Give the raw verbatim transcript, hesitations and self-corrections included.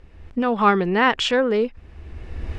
No harm in that, surely.